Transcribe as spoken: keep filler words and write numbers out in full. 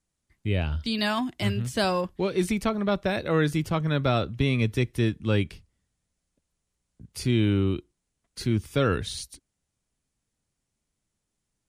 Yeah. You know? And mm-hmm. so... Well, is he talking about that? Or is he talking about being addicted, like, to to thirst?